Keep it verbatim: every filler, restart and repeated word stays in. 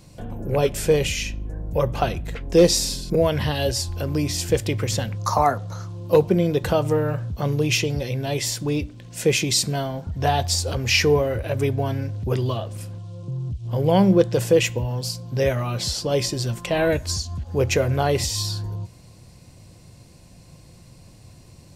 whitefish, or pike. This one has at least fifty percent carp. Opening the cover, unleashing a nice sweet fishy smell that's I'm sure everyone would love. Along with the fish balls, there are slices of carrots, which are nice